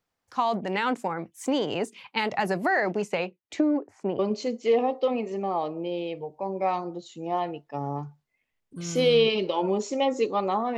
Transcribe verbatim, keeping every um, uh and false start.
called the noun form sneeze, and as a verb we say to sneeze. 원치지 활동이지만 언니 목 건강도 중요하니까 혹시 음. 너무 심해지거나 하면